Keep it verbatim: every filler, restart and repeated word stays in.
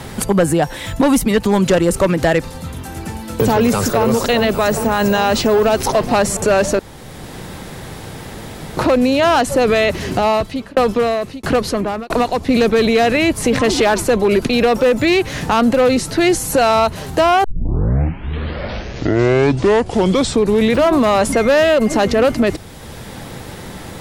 წყობაზეა. მოვისმინოთ ლომჯარიას კომენტარი. ძალის გამოყენებასთან შეურაცხყოფას ქონია, ასევე ფიქრობ ფიქრობს რომ დამაკმაყოფილებელი არის ციხეში არსებული პირობები ამ დროისთვის და და ქონდა სურვილი რომ ასევე საჯაროდ მე